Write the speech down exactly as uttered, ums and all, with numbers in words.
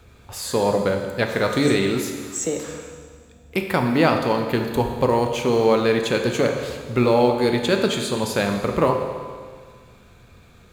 assorbe e ha creato i Reels, sì. È cambiato anche il tuo approccio alle ricette, cioè blog, ricetta ci sono sempre, però